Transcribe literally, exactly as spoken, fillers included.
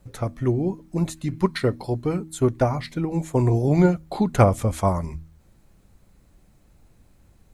Tableau und die Butcher-Gruppe zur Darstellung von Runge-Kutta-Verfahren.